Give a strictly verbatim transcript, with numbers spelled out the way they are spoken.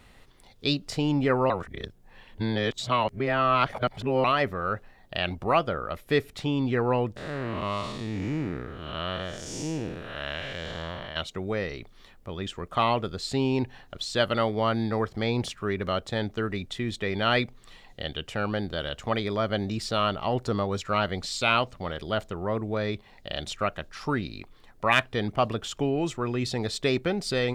eighteen-year-old survivor and brother of fifteen-year-old passed away. Police were called to the scene of seven oh one North Main Street about ten thirty Tuesday night and determined that a twenty eleven Nissan Altima was driving south when it left the roadway and struck a tree. Brockton Public Schools releasing a statement saying